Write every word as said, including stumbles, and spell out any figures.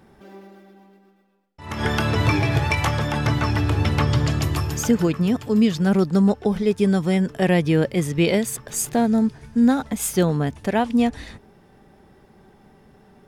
Сьогодні у міжнародному огляді новин Радіо Ес Бі Ес станом на сьоме травня